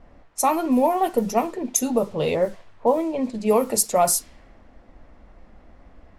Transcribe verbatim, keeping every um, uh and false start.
sounded more like a drunken tuba player falling into the orchestra's